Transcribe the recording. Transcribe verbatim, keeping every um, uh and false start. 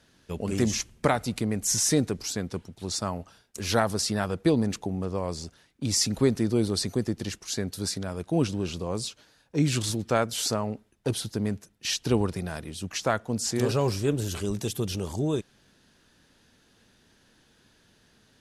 é onde país... temos praticamente sessenta por cento da população já vacinada pelo menos com uma dose e cinquenta e dois ou cinquenta e três por cento vacinada com as duas doses, aí os resultados são absolutamente extraordinários. O que está a acontecer... Nós já os vemos, os israelitas todos na rua...